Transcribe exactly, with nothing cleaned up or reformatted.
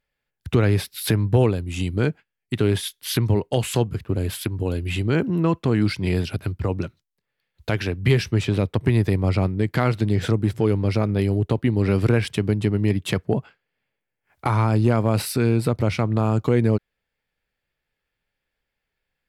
która jest symbolem zimy i to jest symbol osoby, która jest symbolem zimy, no to już nie jest żaden problem. Także bierzmy się za topienie tej marzanny. Każdy niech zrobi swoją marzannę i ją utopi. Może wreszcie będziemy mieli ciepło. A ja was zapraszam na kolejne